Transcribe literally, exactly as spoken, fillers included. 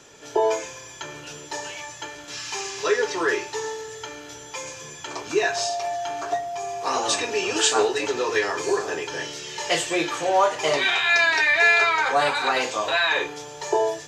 Player three. Yes. Well, this can be useful, even though they aren't worth anything. It's record and blank label.